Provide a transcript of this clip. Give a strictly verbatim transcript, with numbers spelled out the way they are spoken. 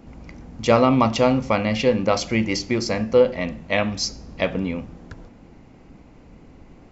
Jalan Machang Financial Industry Disputes Center and Elms Avenue